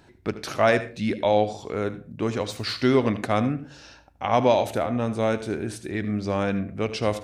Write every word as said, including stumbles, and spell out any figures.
betreibt, die auch äh, durchaus verstören kann. Aber auf der anderen Seite ist eben sein Wirtschafts-